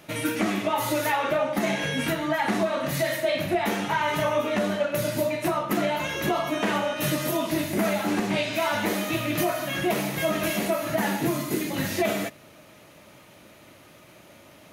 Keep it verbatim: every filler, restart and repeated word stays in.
It's the truth box, but now I don't care. It's in the last world, it's just ain't fair. I know I'm in a little bit of a guitar player, but for now I'm just a bullshit prayer. Ain't God gonna give me worse than a dick. Gonna get some of that proof people in shape.